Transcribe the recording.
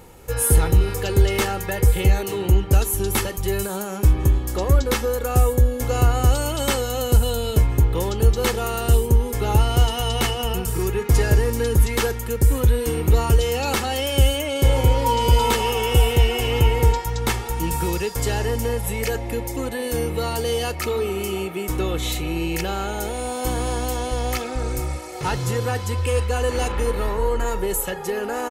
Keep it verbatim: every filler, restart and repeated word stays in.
सानू कल्लियां बैठियां नू दस सजना कौन बराऊगा कौन बराऊगा। गुरचरण जीरकपुर वाले हाय गुरचरण जीरकपुर वाले कोई भी दोषी ना। अज रज के गल लग रोना वे सजना।